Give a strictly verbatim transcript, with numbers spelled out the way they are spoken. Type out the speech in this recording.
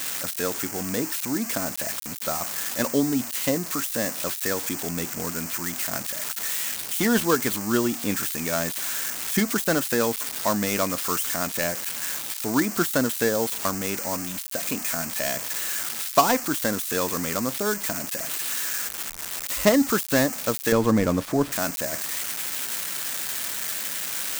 of salespeople make three contacts and stop, and only ten percent of salespeople make more than three contacts. Here's where it gets really interesting, guys. two percent of sales are made on the first contact. three percent of sales are made on the second contact. five percent of sales are made on the third contact. ten percent of sales are made on the fourth contact.